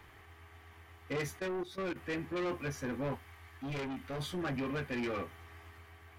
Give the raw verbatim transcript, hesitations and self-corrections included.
Este uso del templo lo preservó y evitó su mayor deterioro.